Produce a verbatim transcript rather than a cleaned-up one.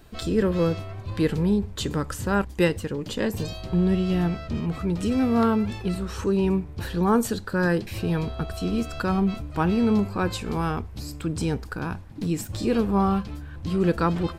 Кирова, Перми, Чебоксар, пятеро участниц. Нурия Мухамединова из Уфы, фрилансерка, фем-активистка, Полина Мухачева, студентка из Кирова, Юля Кабур,